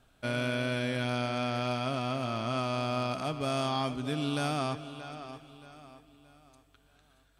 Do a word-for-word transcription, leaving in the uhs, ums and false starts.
يا أبا عبد الله